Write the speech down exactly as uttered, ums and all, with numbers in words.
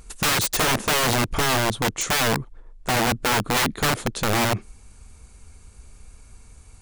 those ten thousand pounds were true, that would be a great comfort to him.